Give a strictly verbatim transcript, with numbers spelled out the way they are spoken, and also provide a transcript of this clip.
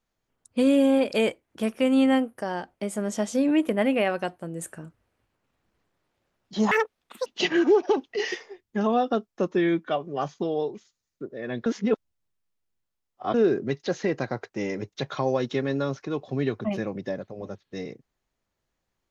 えー、え、逆になんか、え、その写真見て何がやばかったんですか？いや、やばかったというか、まあそうっすね。なんか、ある、めっちゃ背高くて、めっちゃ顔はイケメンなんですけど、コミュ力はい。ゼロみたいな友達で、